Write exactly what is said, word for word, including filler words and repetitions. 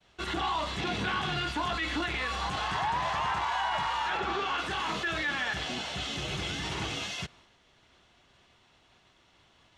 It's called The Ballad of Tommy Clinton and the Raw Dog Millionaire.